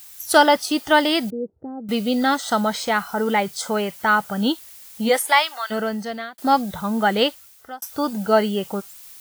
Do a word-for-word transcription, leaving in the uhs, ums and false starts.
चलचित्रले देशका विभिन्न समस्याहरूलाई छोए तापनि यसलाई मनोरञ्जनात्मक ढङ्गले प्रस्तुत गरिएको